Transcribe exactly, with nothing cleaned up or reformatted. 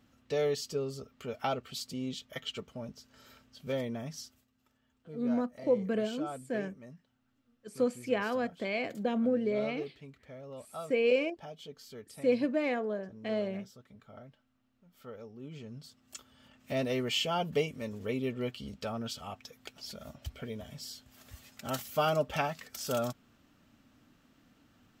Darius Stills out of Prestige, extra points. It's very nice. We've Uma cobrança social até da mulher ser, ser bela. É. Nice looking card for Illusions. And a Rashad Bateman rated rookie, Donruss Optic. So, pretty nice. Our final pack, so...